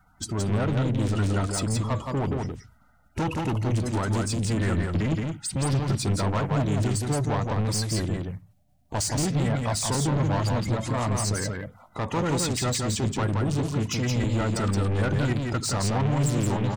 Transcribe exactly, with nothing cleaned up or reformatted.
энергии без радиоактивных отходов. Тот, кто будет владеть идеей эм три, сможет претендовать на лидерство в атомной сфере. Последнее особенно важно для Франции, которая сейчас ведет борьбу за включение ядерной энергии в таксономию зеленых